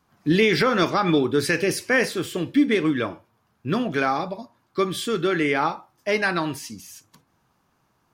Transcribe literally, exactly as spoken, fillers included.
Les jeunes rameaux de cette espèce sont pubérulents, non glabres comme ceux de Lea hainanensis.